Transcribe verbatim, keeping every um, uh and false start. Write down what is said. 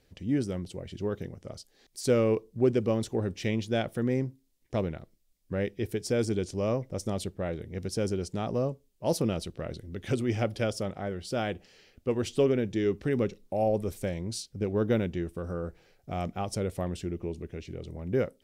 to use them. That's why she's working with us. So would the bone score have changed that for me? Probably not, right? If it says that it's low, that's not surprising. If it says that it's not low, also not surprising, because we have tests on either side, but we're still going to do pretty much all the things that we're going to do for her um, outside of pharmaceuticals because she doesn't want to do it.